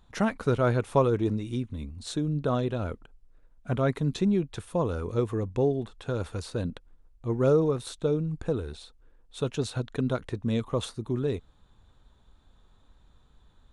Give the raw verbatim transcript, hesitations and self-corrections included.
track that I had followed in the evening soon died out, and I continued to follow over a bald turf ascent a row of stone pillars, such as had conducted me across the Goulet.